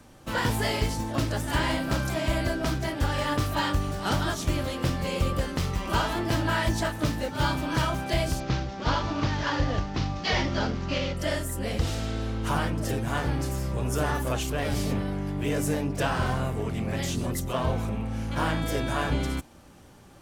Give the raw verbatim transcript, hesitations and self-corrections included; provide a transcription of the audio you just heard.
Vorsicht und das Teilen und Teilen und den Neuanfang. Auch nach schwierigen Wegen brauchen Gemeinschaft und wir brauchen auch dich. Brauchen wir alle, denn sonst geht es nicht. Hand in Hand, unser Versprechen. Wir sind da, wo die Menschen uns brauchen. Hand in Hand.